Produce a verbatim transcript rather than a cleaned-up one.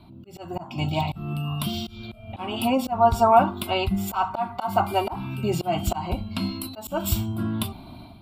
भिजत घातलेली आहे आणि हे जवळजवळ एक सात आठ तास आपल्याला भिजवायचं आहे. तसंच